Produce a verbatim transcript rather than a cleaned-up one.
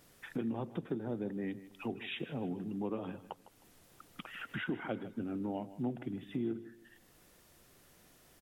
لأنه الطفل هذا اللي أو أو المراهق بشوف حدث من النوع ممكن يصير